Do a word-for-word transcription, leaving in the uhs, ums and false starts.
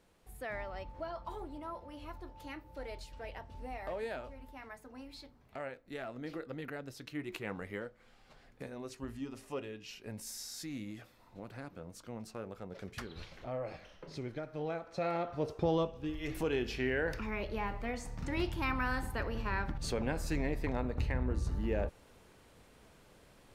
Sir, like, well, oh, you know, we have the cam footage right up there. Oh yeah. Security camera, so we should. All right, yeah. Let me let me grab the security camera here, and then let's review the footage and see what happened. Let's go inside and look on the computer. All right. So we've got the laptop. Let's pull up the footage here. All right. Yeah. There's three cameras that we have. So I'm not seeing anything on the cameras yet.